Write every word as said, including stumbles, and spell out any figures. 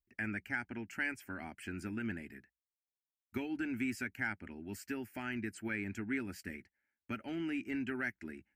and the capital transfer options eliminated. Golden Visa capital will still find its way into real estate, but only indirectly